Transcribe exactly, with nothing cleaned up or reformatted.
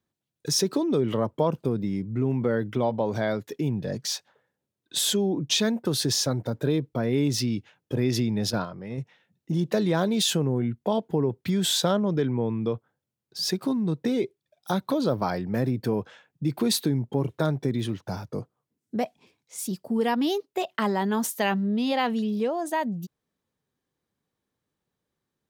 Secondo il rapporto di Bloomberg Global Health Index, su centosessantatré paesi presi in esame, gli italiani sono il popolo più sano del mondo. Secondo te, a cosa va il merito di questo importante risultato? Beh, sicuramente alla nostra meravigliosa